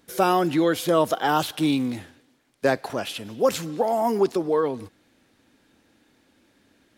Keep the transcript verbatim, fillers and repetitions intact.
found yourself asking that question? What's wrong with the world?